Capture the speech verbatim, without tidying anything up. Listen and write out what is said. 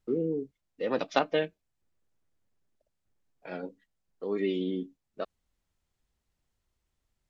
để mà đọc sách á. Ờ, tôi thì